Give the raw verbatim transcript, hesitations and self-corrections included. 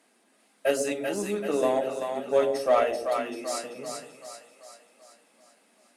As they moved along, the boy tried to listen.